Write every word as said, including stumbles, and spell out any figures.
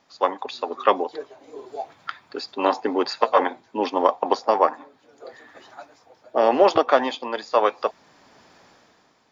с вами курсовых работ. То есть у нас не будет с вами нужного обоснования. Можно, конечно, нарисовать